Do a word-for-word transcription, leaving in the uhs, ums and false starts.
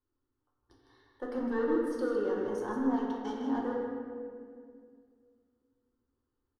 The converted stadium is unlike any other